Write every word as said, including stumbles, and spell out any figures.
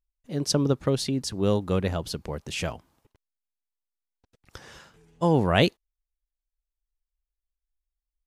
and some of the proceeds will go to help support the show. All right.